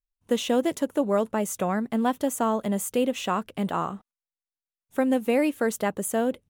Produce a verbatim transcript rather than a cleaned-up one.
The show that took the world by storm and left us all in a state of shock and awe. From the very first episode,